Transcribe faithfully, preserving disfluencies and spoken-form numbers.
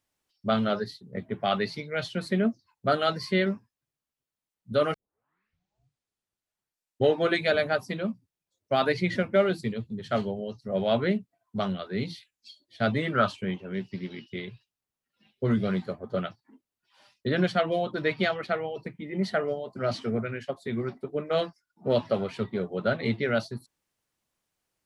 বাংলাদেশ একটি প্রাদেশিক রাষ্ট্র ছিল। বাংলাদেশের জন ভৌগোলিক এলাকা ছিল, প্রাদেশিক সরকারও ছিল, কিন্তু সার্বভৌমত্বের অভাবে বাংলাদেশ স্বাধীন রাষ্ট্র হিসাবে পৃথিবীতে পরিগণিত হতো না। এই জন্য সার্বভৌমত্ব দেখি আমরা, সার্বভৌমত্ব কি জিনিস? সার্বভৌমত্ব রাষ্ট্র গঠনের সবচেয়ে গুরুত্বপূর্ণ ও অত্যাবশ্যকীয় উপাদান। এটি রাষ্ট্রের